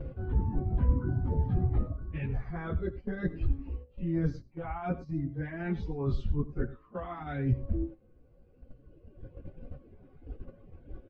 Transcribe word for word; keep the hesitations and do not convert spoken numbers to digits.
In Habakkuk, he is God's evangelist with the cry,